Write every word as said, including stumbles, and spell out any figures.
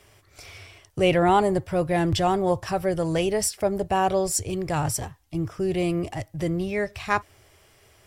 Later on in the program, John will cover the latest from the battles in Gaza, including the near cap